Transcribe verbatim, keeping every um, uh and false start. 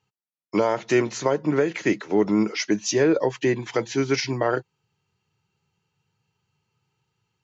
Nach dem Zweiten Weltkrieg wurden speziell auf den französischen Markt